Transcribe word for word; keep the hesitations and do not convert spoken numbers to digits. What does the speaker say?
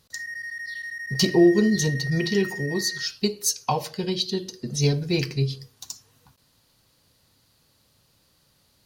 Die Ohren sind mittelgroß, spitz aufgerichtet, sehr beweglich.